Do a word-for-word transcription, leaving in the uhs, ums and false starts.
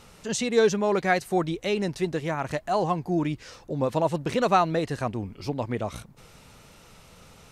Een serieuze mogelijkheid voor die eenentwintigjarige Elhan Khoury om vanaf het begin af aan mee te gaan doen zondagmiddag.